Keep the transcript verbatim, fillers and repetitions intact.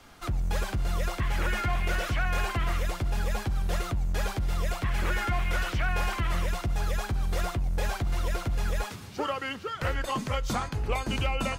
Shoulda be any complexion, long the girl them